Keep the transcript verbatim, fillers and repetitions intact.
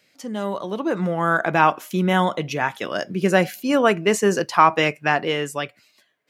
To know a little bit more about female ejaculate, because I feel like this is a topic that is like